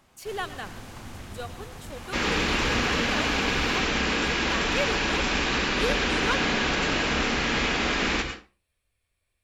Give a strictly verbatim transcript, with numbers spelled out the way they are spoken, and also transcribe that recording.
ছিলাম না যখন ছোট